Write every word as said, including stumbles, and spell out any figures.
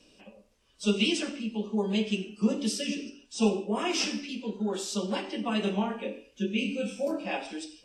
So these are people who are making good decisions. So why should people who are selected by the market to be good forecasters